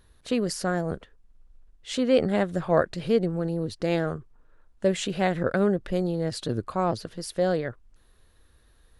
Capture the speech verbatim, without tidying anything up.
She was silent. She didn't have the heart to hit him when he was down, though she had her own opinion as to the cause of his failure.